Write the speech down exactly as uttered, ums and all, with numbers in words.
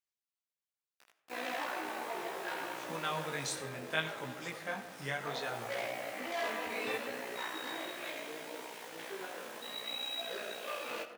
Una obra instrumental compleja y arrolladora.